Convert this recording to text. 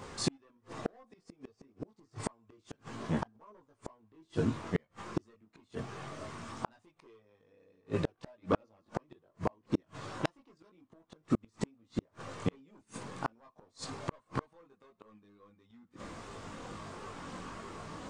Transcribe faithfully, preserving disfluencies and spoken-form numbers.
See them, all these things they say, what is the foundation? Yeah. And one of the foundation yeah. is education. And I think uh, Doctor Ibaza has pointed about here. And I think it's very important to distinguish here a youth and workers. Prof, Prof, all the thought on the on the youth.